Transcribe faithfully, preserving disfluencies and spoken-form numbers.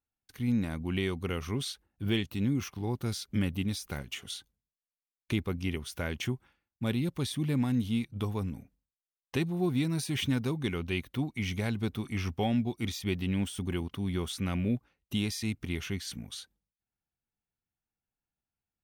Skryne gulėjo gražus, veltinių išklotas medinis stalčius. Kai pagyriau stalčių, Marija pasiūlė man jį dovanų. Tai buvo vienas iš nedaugelio daiktų išgelbėtų iš bombų ir sviedinių sugriautų jos namų tiesiai priešais mus.